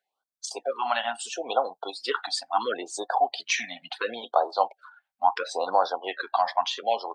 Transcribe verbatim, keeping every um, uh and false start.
c'est pas vraiment les réseaux sociaux, mais là on peut se dire que c'est vraiment les écrans qui tuent les vies de famille. Par exemple, moi personnellement, j'aimerais que quand je rentre chez moi, je